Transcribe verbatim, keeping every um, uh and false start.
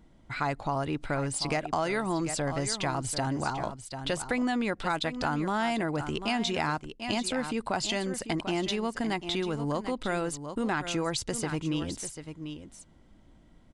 high-quality pros high to get all your home service your jobs, home done service well. jobs done Just well. bring them your project online or with the Angie app, the Angie answer a few questions, and Angie will connect you with local pros who match your specific needs.